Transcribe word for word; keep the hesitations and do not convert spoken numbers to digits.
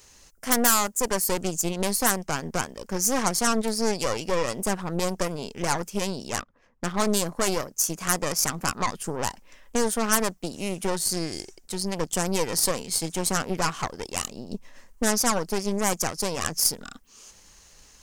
看到这个随笔集里面虽然短短的，可是好像就是有一个人在旁边跟你聊天一样，然后你也会有其他的想法冒出来。例如说他的比喻就是就是那个专业的摄影师就像遇到好的牙医，那像我最近在矫正牙齿嘛，